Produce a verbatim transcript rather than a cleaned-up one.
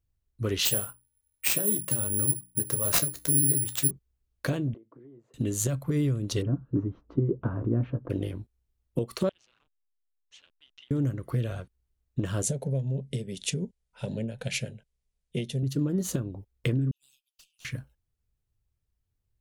buri shaaha. Shaaha itaano nitubaasa kutunga ebicu kandi niziza kweyongyera zihike ahari ashatu n'emwe. Okutwariza hamwe sabiiti yoona nikwe eraaba nihaza kubamu ebicu hamwe n'akashana. Ekyo nikimanyisa ngu emirimo